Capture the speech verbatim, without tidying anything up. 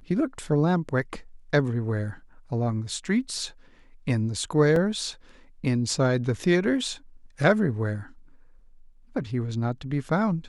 He looked for Lampwick everywhere, along the streets, in the squares, inside the theaters, everywhere. But he was not to be found.